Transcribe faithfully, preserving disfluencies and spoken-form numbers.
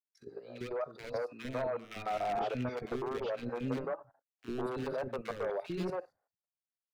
أي واحد عايز نقعد على فم الحضور وعلى النمرة وفي الآخر نروح. في ناس